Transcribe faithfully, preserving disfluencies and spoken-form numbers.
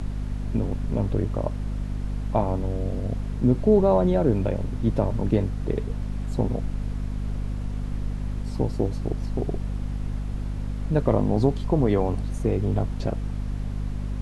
の、なんというか、あの、向こう側にあるんだよね、ギターの弦って。その、そうそうそうそう。だから覗き込むような姿勢になっちゃう。